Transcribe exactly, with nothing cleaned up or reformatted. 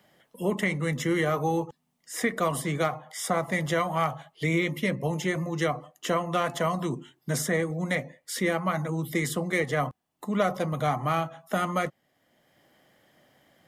အိုးထိန်တွင်ကျွရာကိုစစ်ကောင်စီကစာသင်ကျောင်းအားလေရင်ဖြင့်ဘုံကျဲမှုကြောင့်ကျောင်းသားကျောင်းသူ၂၀ဦးနဲ့ဆရာမ၂ဦးသေဆုံးခဲ့ကြောင်းကုလသမဂ္ဂမှသာမန်